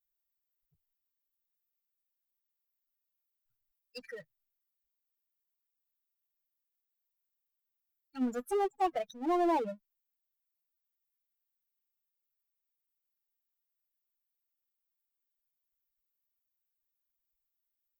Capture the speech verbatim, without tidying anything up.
行く。でもどっちも行きたいから決められないよ。